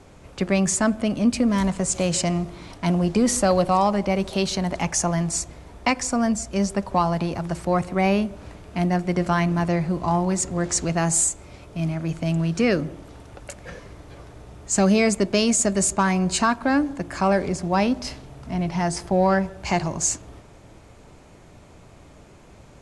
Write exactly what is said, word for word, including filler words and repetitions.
to bring something into manifestation, and we do so with all the dedication of excellence. Excellence is the quality of the fourth ray and of the Divine Mother, who always works with us in everything we do. So here's the base of the spine chakra. The color is white, and it has four petals.